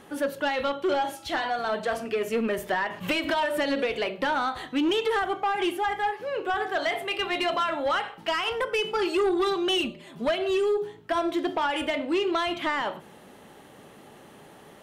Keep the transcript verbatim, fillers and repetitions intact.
the subscriber plus channel now, just in case you missed that. We've got to celebrate, like duh, we need to have a party. So I thought, hmm, Pranita, let's make a video about what kind of people you will meet when you come to the party that we might have.